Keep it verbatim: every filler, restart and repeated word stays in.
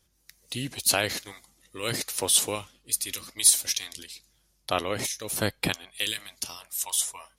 Die Bezeichnung Leuchtphosphor ist jedoch missverständlich, da Leuchtstoffe keinen elementaren Phosphor